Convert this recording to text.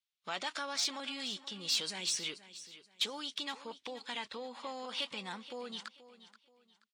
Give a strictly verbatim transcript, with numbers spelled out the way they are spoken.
和田川下流域に所在する町域の北方から東方を経て南方に